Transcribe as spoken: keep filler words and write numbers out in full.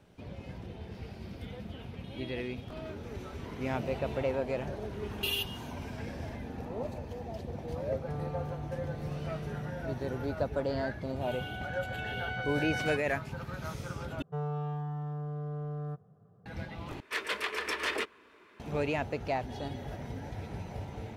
इधर भी यहाँ पे कपड़े वगैरह। इधर भी कपड़े हैं इतने सारे, हुडीज वगैरह। और यहाँ पे कैप्स हैं।